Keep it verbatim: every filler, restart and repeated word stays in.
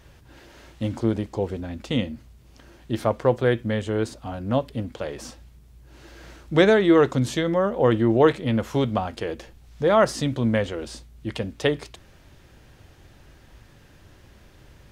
including COVID nineteen, if appropriate measures are not in place. Whether you're a consumer or you work in a food market, there are simple measures you can take